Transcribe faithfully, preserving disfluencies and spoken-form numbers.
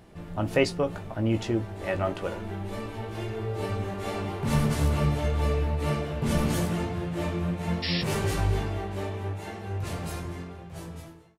on Facebook, on YouTube, and on Twitter.